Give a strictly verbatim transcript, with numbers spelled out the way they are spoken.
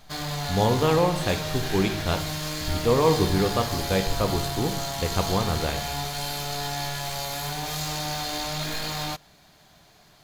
মলদ্বাৰৰ চাক্ষুষ পৰীক্ষাত ভিতৰৰ গভীৰতাত লুকাই থকা বস্তু দেখা পোৱা নাযায়।